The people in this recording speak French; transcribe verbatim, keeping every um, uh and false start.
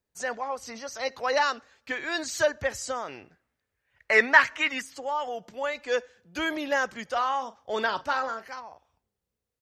disais, wow, c'est juste incroyable qu'une seule personne ait marqué l'histoire au point que deux mille ans plus tard, on en parle encore.